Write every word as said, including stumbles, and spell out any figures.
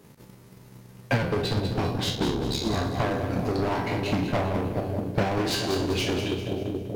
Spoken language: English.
Appleton's Public Schools are part of the Waikiki Valley School District.